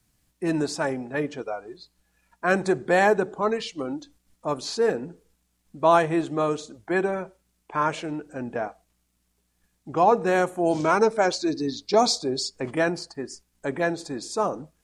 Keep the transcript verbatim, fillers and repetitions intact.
in the same nature that is, and to bear the punishment of sin by his most bitter passion and death. God therefore manifested his justice against his, against his Son